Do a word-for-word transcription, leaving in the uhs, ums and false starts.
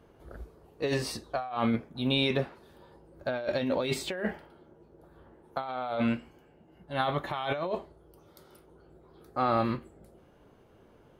is um, you need uh, an oyster, um, an avocado, um,